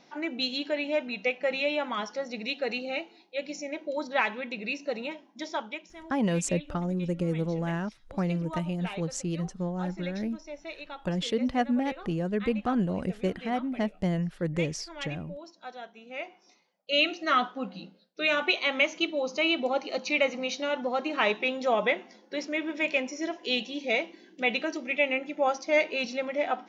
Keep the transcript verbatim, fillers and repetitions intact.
हमने बीई करी है, बीटेक करी है या मास्टर्स डिग्री करी है या किसी ने पोस्ट ग्रेजुएट डिग्रीज करी हैं, जो सब्जेक्ट्स हैं। I know, said Polly with a gay little laugh, pointing with a handful of seed into the library. But I shouldn't have met the other big bundle if it hadn't have been for this, Joe. Post आ जाती है AIIMS Nagpur की, तो यहाँ पे MS की post है। ये बहुत ही अच्छी डेजिग्नेशन है और बहुत ही हाई पेइंग जॉब है। तो इसमें भी वैकेंसी सिर्फ एक ही है, मेडिकल सुपरिटेंडेंट की पोस्ट है। एज लिमिट है अप